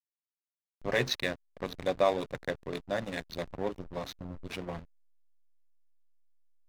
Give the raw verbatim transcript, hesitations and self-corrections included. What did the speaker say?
Турецьке розглядало таке поєднання як загрозу власному виживанню.